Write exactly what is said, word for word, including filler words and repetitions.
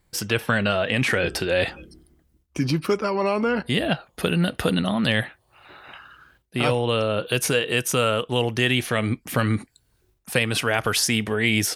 It's a different uh, intro today. Did you put that one on there? Yeah, putting it putting it on there. The uh, old uh, it's a it's a little ditty from from famous rapper C Breeze.